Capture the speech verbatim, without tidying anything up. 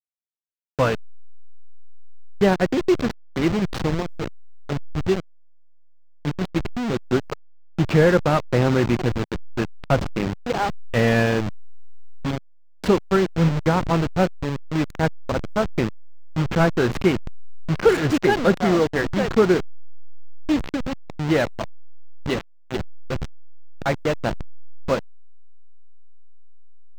But yeah, I think he was giving so much. He didn't. He just became a good. He cared about family because of the, the touch team. Yeah. And so for, when he got on the touch team, he was catching by the touch team. He tried to escape. He couldn't he escape. Let's be real here. He could have. Yeah. Yeah. Yeah. I get that. But